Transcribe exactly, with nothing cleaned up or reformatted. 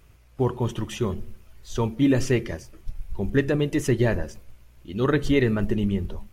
Por construcción, son pilas secas, completamente selladas y no requieren mantenimiento.